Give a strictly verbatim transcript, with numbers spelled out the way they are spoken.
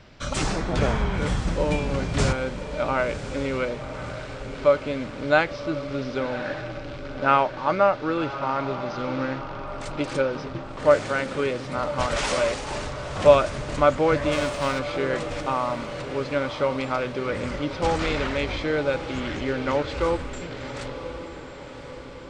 Oh my god. Alright, anyway. Fucking next is the zoomer. Now, I'm not really fond of the zoomer because, quite frankly, it's not how I play. But my boy Demon Punisher um, was going to show me how to do it, and he told me to make sure that the your no scope